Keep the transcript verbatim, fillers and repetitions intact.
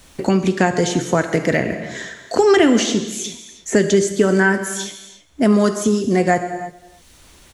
complicate și foarte grele. Cum reușiți să gestionați emoții negative